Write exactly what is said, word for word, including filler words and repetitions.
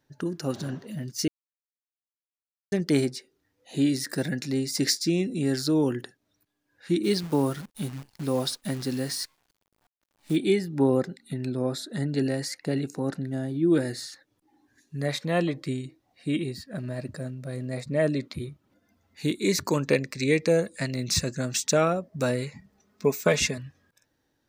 two thousand six age. He is currently sixteen years old. He is born in Los Angeles. He is born in Los Angeles, California, U S. Nationality: he is American by nationality. He is content creator and Instagram star by profession.